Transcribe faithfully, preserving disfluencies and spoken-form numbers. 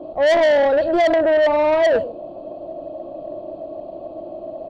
โอ้โหนิดเดียวมันดูเลย